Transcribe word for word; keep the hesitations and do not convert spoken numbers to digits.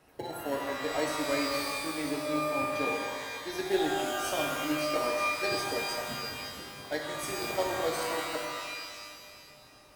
form of the icy waves through me with newfound joy. Visibility, sun, blue skies, that is quite something. I can see the puddle by smoke